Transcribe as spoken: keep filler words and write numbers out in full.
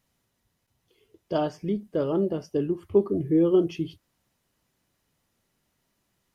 Das liegt daran, dass der Luftdruck in höheren Schichten